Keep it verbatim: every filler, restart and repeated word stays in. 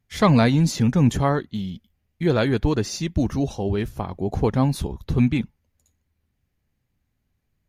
上来因行政圈以越来越多的西部诸侯为法国扩张所吞并。